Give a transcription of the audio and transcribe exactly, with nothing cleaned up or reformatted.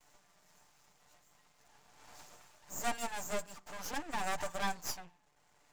замена задних пружин на лада гранте.